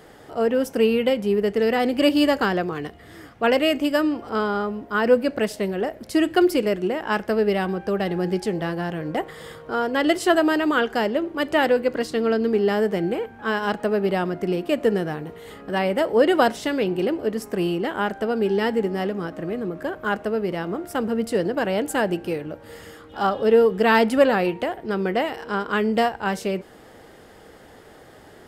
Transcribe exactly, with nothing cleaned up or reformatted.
ഒരു സ്ത്രീയുടെ ജീവിതത്തിൽ ഒരു അനുഗ്രഹീത കാലമാണ്. വളരെയധികം ആരോഗ്യ പ്രശ്നങ്ങൾ ചുരുക്കം ചിലരിൽ ആർത്തവ വിരാമത്തോടനുബന്ധിച്ചുണ്ടാകാറുണ്ട്. നല്ലൊരു ശതമാനം ആൾക്കാരിലും മറ്റാരോഗ്യ പ്രശ്നങ്ങളൊന്നും ഇല്ലാതെ തന്നെ ആർത്തവ വിരാമത്തിലേക്ക് എത്തുന്നതാണ്. അതായത് ഒരു വർഷമെങ്കിലും ഒരു സ്ത്രീയിൽ ആർത്തവം ഇല്ലാതിരുന്നാൽ മാത്രമേ നമുക്ക് ആർത്തവ വിരാമം സംഭവിച്ചു എന്ന് പറയാൻ സാധിക്കുകയുള്ളൂ. ഒരു ഗ്രാജുവലായിട്ട് നമ്മുടെ അണ്ഡ ആശയ